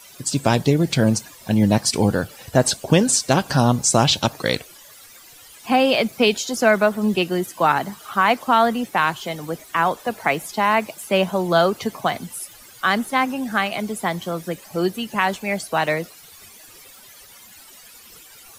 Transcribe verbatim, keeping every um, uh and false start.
sixty-five day returns on your next order. That's quince.com slash upgrade. Hey, it's Paige DeSorbo from Giggly Squad. High quality fashion without the price tag. Say hello to Quince. I'm snagging high-end essentials like cozy cashmere sweaters.